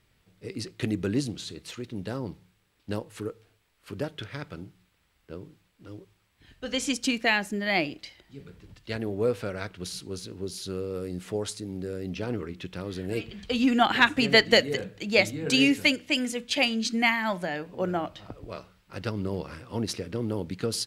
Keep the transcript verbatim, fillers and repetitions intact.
is cannibalism. So it's written down. Now, for for that to happen, no, no. But this is two thousand eight. Yeah, but the, the Animal Welfare Act was was was uh, enforced in uh, in January two thousand eight. Are you not That's happy that that? Year, yes. Do later. you think things have changed now, though, or well, not? Uh, well, I don't know. I, honestly, I don't know, because